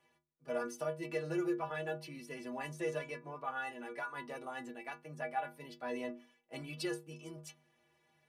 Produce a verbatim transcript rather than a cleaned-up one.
but I'm starting to get a little bit behind on Tuesdays, and Wednesdays I get more behind, and I've got my deadlines, and I got things I got to finish by the end. And you just, the int